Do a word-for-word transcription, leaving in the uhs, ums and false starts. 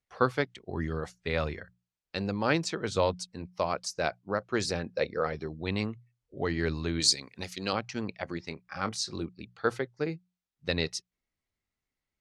perfect or you're a failure. And the mindset results in thoughts that represent that you're either winning or you're losing. And if you're not doing everything absolutely perfectly, then it's